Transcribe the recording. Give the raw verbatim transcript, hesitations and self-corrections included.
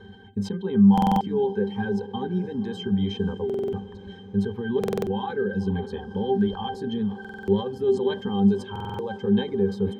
It's simply a molecule that has uneven distribution of electrons. And so if we look at water as an example, the oxygen loves those electrons. It's high electronegative, so it's